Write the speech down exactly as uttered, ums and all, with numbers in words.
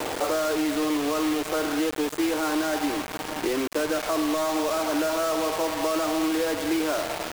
فائز والمفرط فيها نادم. امتدح الله أهلها وفضلهم لأجلها